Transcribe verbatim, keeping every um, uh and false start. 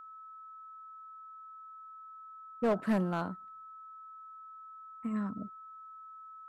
又喷了。哎呀，